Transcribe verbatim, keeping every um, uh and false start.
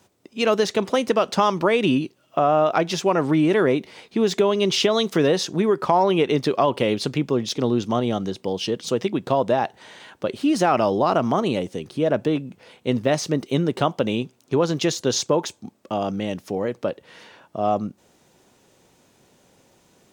you know, this complaint about Tom Brady, uh, I just want to reiterate, he was going and shilling for this. We were calling it into, okay, some people are just going to lose money on this bullshit. So I think we called that. But he's out a lot of money, I think. He had a big investment in the company. He wasn't just the spokesman uh, for it, but um,